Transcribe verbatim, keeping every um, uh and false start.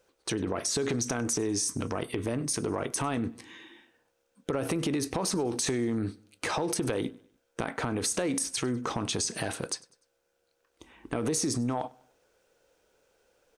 through the right circumstances, the right events at the right time. But I think it is possible to cultivate that kind of state through conscious effort. Now, this is not